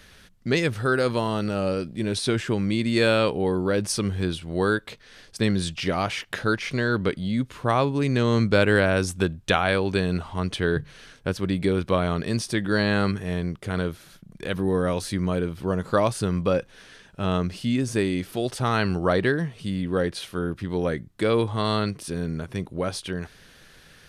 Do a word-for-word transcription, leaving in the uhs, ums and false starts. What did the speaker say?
may have heard of on uh, you know social media or read some of his work. His name is Josh Kirchner, but you probably know him better as the Dialed In Hunter. That's what he goes by on Instagram and kind of everywhere else you might have run across him. But um, he is a full-time writer. He writes for people like Go Hunt and I think Western.